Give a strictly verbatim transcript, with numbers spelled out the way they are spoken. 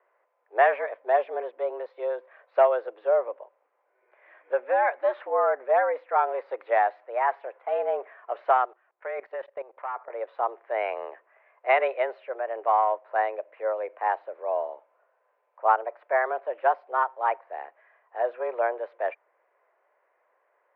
Measure, if measurement is being misused, so is observable. The ver this word very strongly suggests the ascertaining of some pre-existing property of something. Any instrument involved playing a purely passive role. Quantum experiments are just not like that, as we learned especially.